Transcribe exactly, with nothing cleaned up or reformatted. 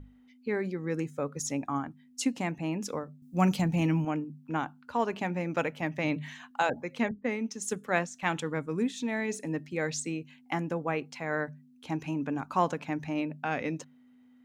Here, you're really focusing on two campaigns, or one campaign and one not called a campaign, but a campaign. Uh, the campaign to suppress counter-revolutionaries in the P R C and the White Terror campaign, but not called a campaign. Uh, in